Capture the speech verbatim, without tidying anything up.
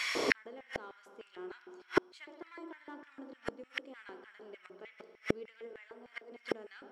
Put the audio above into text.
കടലടുത്ത അവസ്ഥയിലാണ്. ശക്തമായ കടലാക്രമണത്തിൽ ബുദ്ധിമുട്ടുകയാണ് കടലിലെ മക്കൾ. വീടുകളിൽ വെള്ളം കയറിയതിനെ തുടർന്ന്